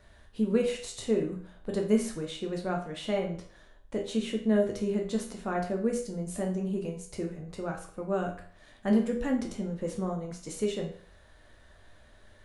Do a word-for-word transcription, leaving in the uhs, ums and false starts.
He wished too, but of this wish he was rather ashamed, that she should know that he had justified her wisdom in sending Higgins to him to ask for work, and had repented him of his morning's decision.